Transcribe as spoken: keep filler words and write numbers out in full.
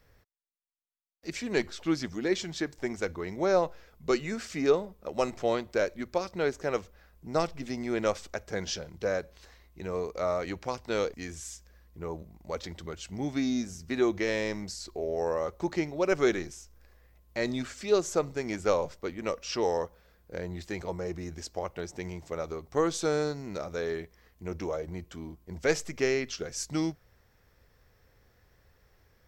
If you're in an exclusive relationship, things are going well, but you feel at one point that your partner is kind of not giving you enough attention, that you know uh, your partner is you know watching too much movies, video games, or uh, cooking, whatever it is, and you feel something is off, but you're not sure, and you think, oh, maybe this partner is thinking for another person. Are they, you know, do I need to investigate? Should I snoop?